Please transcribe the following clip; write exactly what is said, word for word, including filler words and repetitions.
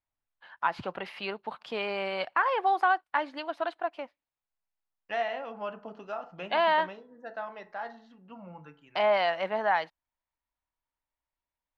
Acho que eu prefiro porque. Ah, eu vou usar as línguas todas pra quê? É, eu moro em Portugal, se bem que aqui É, também já tá uma metade de- do mundo aqui, né? é, é verdade.